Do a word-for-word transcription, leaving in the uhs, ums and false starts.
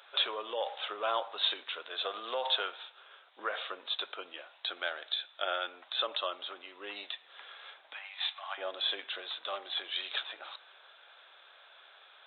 to a lot throughout the sutra. There's a lot of reference to punya, to merit, and sometimes when you read these Mahayana sutras, the Diamond Sutras, you can think, oh,